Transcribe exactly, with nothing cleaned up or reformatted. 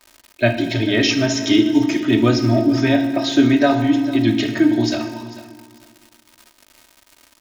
La pie-grièche masquée occupe les boisements ouverts parsemés d'arbustes et de quelques gros arbres.